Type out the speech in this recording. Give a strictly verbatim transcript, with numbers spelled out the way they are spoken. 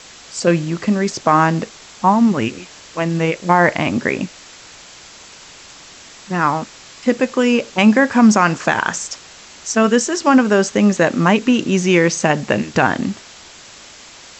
so you can respond calmly when they are angry. Now, typically, anger comes on fast, so this is one of those things that might be easier said than done.